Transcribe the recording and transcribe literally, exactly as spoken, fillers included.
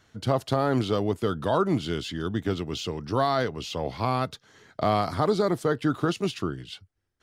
Tough times uh, with their gardens this year because it was so dry, it was so hot. Uh, how does that affect your Christmas trees?